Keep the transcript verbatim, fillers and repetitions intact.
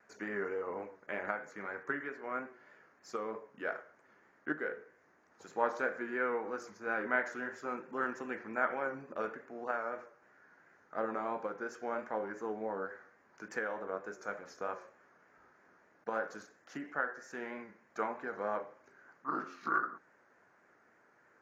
this video and haven't seen my previous one, so yeah, you're good. Just watch that video, listen to that. You might actually learn something from that one. Other people will have. I don't know, but this one probably is a little more detailed about this type of stuff. But just keep practicing. Don't give up.